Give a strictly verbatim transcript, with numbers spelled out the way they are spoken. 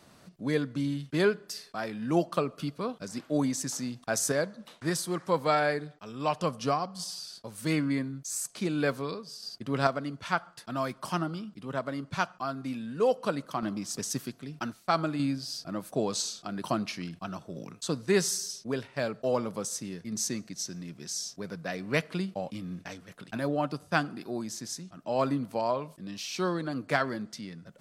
will be built by local people, as the O E C C has said. This will provide a lot of jobs of varying skill levels. It will have an impact on our economy. It would have an impact on the local economy specifically, on families, and of course, on the country on a whole. So this will help all of us here in Saint Kitts and Nevis, whether directly or indirectly. And I want to thank the O E C C and all involved in ensuring and guaranteeing that